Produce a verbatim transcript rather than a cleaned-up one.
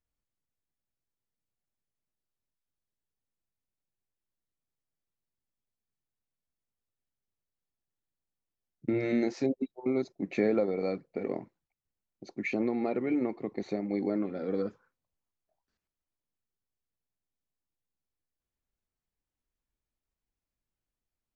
Mm, ese no lo escuché, la verdad, pero escuchando Marvel no creo que sea muy bueno, la verdad.